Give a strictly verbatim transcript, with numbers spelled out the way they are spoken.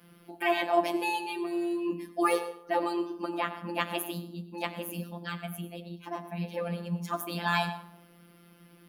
แกรนด์โอเพนนิ่งไงมึงอุ้ยแล้วมึงมึงอยากมึงอยากให้ซีมึงอยากให้ซีของงานเป็นซีอะไรดีถ้าแบบเฟรเทลอะไรเงี้ยมึงชอบซีอะไร